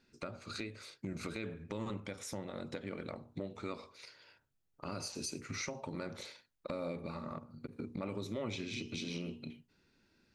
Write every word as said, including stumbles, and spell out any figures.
C'est un vrai, une vraie bonne personne à l'intérieur. Il a un bon cœur. Ah, c'est c'est touchant quand même. Euh, ben, euh, malheureusement, j'ai j'ai- j'ai-